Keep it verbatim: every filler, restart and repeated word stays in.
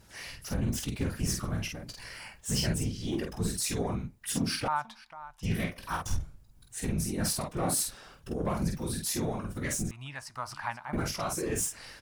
vernünftige Risikomanagement. Sichern Sie jede Position zum Start direkt ab. Finden Sie Ihr Stop-Loss, beobachten Sie Positionen und vergessen Sie nie, dass die Börse keine Einbahnstraße ist.